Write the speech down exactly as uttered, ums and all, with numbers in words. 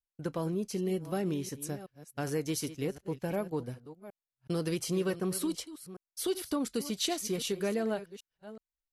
дополнительные два месяца, а за десять лет — полтора года. Но да ведь не в этом суть. Суть в том, что сейчас я щеголяла